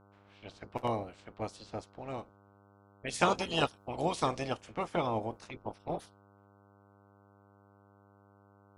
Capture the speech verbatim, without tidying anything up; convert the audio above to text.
Je sais pas, je sais pas si c'est à ce point-là. Mais c'est un délire. En gros, c'est un délire. Tu peux faire un road trip en France.